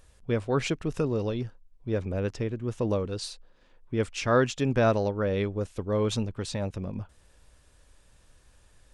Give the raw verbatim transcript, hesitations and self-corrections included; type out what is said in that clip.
We have worshipped with the lily, we have meditated with the lotus, we have charged in battle array with the rose and the chrysanthemum.